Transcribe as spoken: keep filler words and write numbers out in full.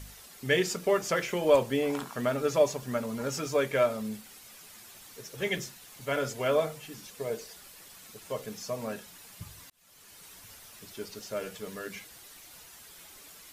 may support sexual well-being for men. This is also for men and women. This is like, um, it's, I think it's Venezuela. Jesus Christ. The fucking sunlight has just decided to emerge.